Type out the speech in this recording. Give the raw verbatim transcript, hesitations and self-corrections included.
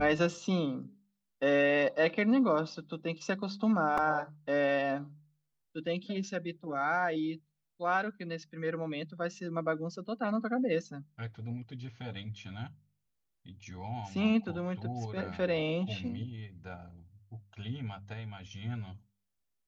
Mas assim, é, é aquele negócio, tu tem que se acostumar, é, tu tem que se habituar e claro que nesse primeiro momento vai ser uma bagunça total na tua cabeça. É tudo muito diferente, né? Idioma, Sim, tudo muito cultura, diferente. comida, o clima até, imagino.